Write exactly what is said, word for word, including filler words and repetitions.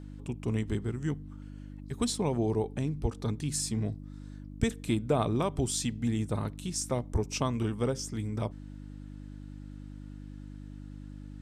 tutto nei pay-per-view. E questo lavoro è importantissimo perché dà la possibilità a chi sta approcciando il wrestling da